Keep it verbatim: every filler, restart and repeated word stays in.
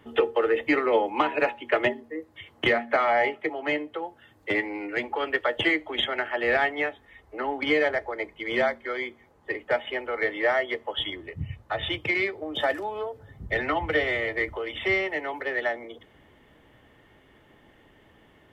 por decirlo más drásticamente, que hasta este momento en Rincón de Pacheco y zonas aledañas no hubiera la conectividad que hoy se está haciendo realidad y es posible. Así que un saludo en nombre del CODICEN, en nombre de la administración